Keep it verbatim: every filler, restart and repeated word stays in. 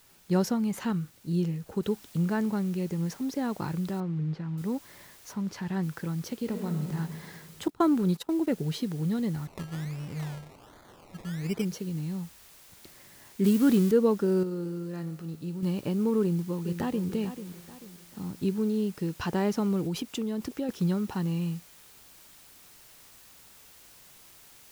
여성의 삶, 일, 고독, 인간관계 등을 섬세하고 아름다운 문장으로 성찰한 그런 책이라고 합니다. 초판본이 천구백오십오 년에 나왔다고 하네요. 오래된 책이네요. 리브 린드버그라는 분이 이분의 앤모로 린드버그의 딸인데 어, 이분이 그 바다의 선물 오십 주년 특별 기념판에